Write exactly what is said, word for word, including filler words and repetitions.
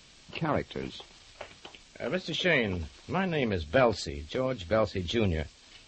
Characters. Uh, Mister Shane, my name is Belsey, George Belsey, Junior